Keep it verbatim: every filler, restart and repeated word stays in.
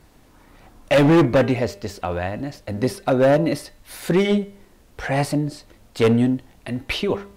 Everybody has this awareness, and this awareness is free, presence, genuine and pure.